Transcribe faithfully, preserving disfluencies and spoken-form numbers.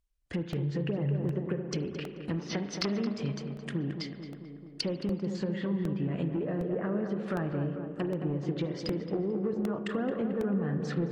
Pigeons again with a cryptic and since deleted tweet. Taking to social media in the early hours of Friday, Olivia suggested all was not well in the romance with